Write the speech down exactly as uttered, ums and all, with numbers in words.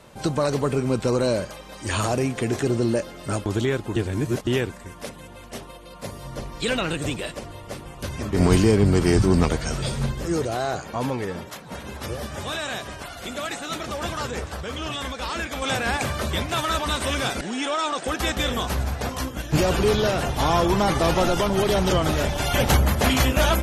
பழக்கப்பட்டிருக்குமே தவிர யாரையும் கெடுக்கிறது இல்ல. நான் முதலியார் கூடியது இருக்கு. என்ன நடக்குதுங்க? மொழியாரி மீது எதுவும் நடக்காது. ஐயோடா. ஆமாங்கய்யா. இந்த வாடி சிதம்பரத்தை விடக்கூடாது. பெங்களூர்ல நமக்கு ஆள் இருக்கு போல. என்ன வேணா பண்ணா சொல்லுங்க, உயிரோட அவனை கொளுத்தே தீரணும். அப்படி இல்ல, ஆ உனா தபா தபான்னு ஓடி வந்துருவானுங்க.